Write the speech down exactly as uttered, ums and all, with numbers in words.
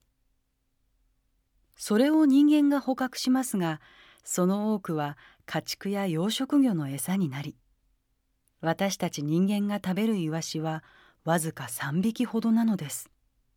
それを人間が捕獲しますが、その多くは家畜や養殖魚の餌になり、私たち人間が食べるイワシはわずかさんびきほどなのです。